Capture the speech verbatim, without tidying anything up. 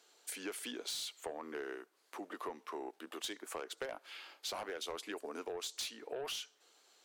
fireogfirs foran øh, publikum på Biblioteket Frederiksberg, så har vi altså også lige rundet vores ti års